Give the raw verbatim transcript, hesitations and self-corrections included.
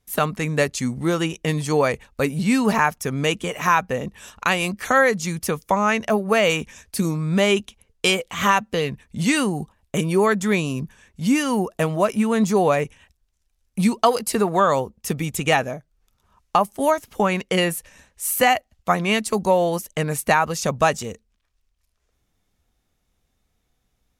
something that you really enjoy, but you have to make it happen. I encourage you to find a way to make it happen. You and your dream, you and what you enjoy, you owe it to the world to be together. A fourth point is set financial goals and establish a budget.